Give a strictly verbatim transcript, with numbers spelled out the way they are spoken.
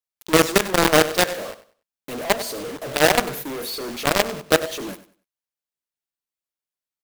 who has written on Art Deco, and also a biography of Sir John Betjeman.